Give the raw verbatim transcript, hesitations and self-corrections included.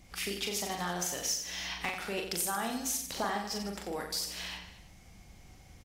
features and analysis, and create designs, plans, and reports